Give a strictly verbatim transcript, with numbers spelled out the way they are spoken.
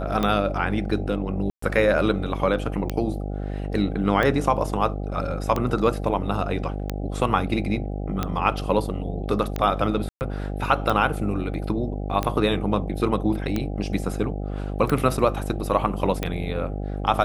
انا عنيد جدا وانه ذكائي اقل من اللي حواليا بشكل ملحوظ. النوعيه دي صعب اصلا عاد صعب ان انت دلوقتي تطلع منها اي ضحك، وخصوصا مع الجيل الجديد ما عادش خلاص انه تقدر تعمل ده بسهوله. فحتى انا عارف انه اللي بيكتبوه اعتقد يعني ان هم بيبذلوا مجهود حقيقي مش بيستسهلوا، ولكن في نفس الوقت حسيت بصراحه انه خلاص يعني عارف